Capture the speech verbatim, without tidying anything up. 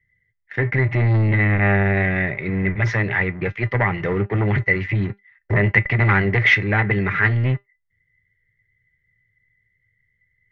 فكرة إن آه، إن مثلا هيبقى فيه طبعا دوري كله محترفين، فأنت كده ما عندكش اللاعب المحلي.